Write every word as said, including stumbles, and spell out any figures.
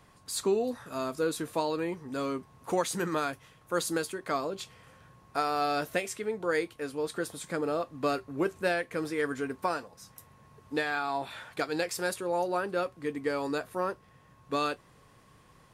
school. Uh, for those who follow me, know, of course, I'm in my first semester at college. Uh, Thanksgiving break as well as Christmas are coming up, but with that comes the average rated finals. Now, got my next semester all lined up, good to go on that front, but